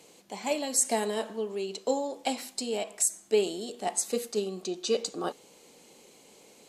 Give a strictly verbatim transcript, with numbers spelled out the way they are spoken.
The Halo scanner will read all F D X B, that's fifteen digit,